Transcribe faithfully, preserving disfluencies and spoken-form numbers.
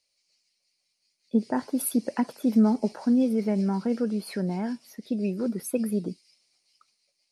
Il participe activement aux premiers événements révolutionnaires, ce qui lui vaut de s'exiler.